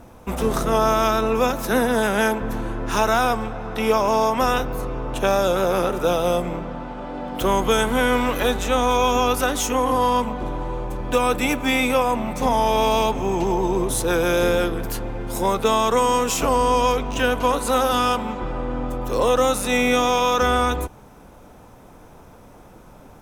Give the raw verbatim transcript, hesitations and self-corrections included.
تو خلوتم حرم قیامت کردم، تو بهم اجازه شم دادی بیام پابوست. خدا رو شکر که بازم تو رو زیارت